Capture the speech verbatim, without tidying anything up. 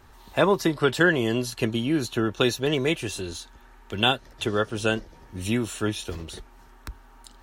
Hamilton quaternions can be used to replace many matrices, but not to represent view frustums.